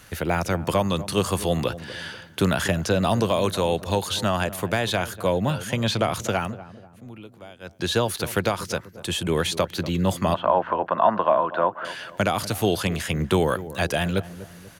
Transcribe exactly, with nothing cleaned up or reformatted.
Even later brandend teruggevonden. Toen agenten een andere auto op hoge snelheid voorbij zagen komen, gingen ze erachteraan. Vermoedelijk waren het dezelfde verdachten. Tussendoor stapte die nogmaals over op een andere auto, maar de achtervolging ging door. Uiteindelijk